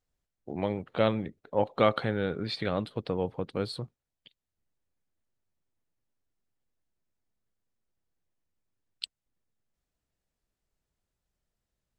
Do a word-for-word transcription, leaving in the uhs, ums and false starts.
wo man gar nicht, auch gar keine richtige Antwort darauf hat, weißt du?